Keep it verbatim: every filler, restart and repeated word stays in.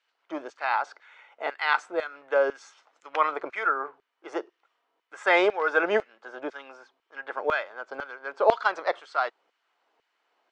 do this task, and ask them, does the one on the computer, is it the same or is it a mutant? Does it do things in a different way? And that's another, there's all kinds of exercise.